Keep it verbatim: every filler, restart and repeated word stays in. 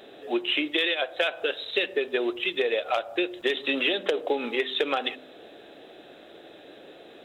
ucidere, această sete de ucidere atât de stringentă cum se manifestă